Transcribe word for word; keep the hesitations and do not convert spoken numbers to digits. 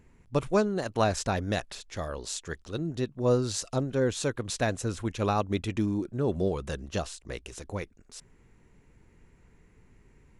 But when at last I met Charles Strickland, it was under circumstances which allowed me to do no more than just make his acquaintance.